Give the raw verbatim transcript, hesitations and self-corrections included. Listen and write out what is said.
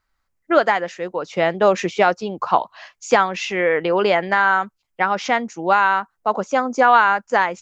热带的水果全都是需要进口，像是榴莲呐、啊，然后山竹啊，包括香蕉啊，在